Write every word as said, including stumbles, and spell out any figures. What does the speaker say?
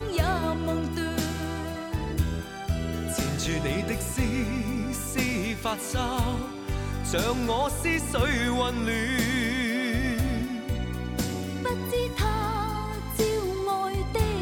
也夢斷。纏住你的絲絲髮梢，像我思緒混亂。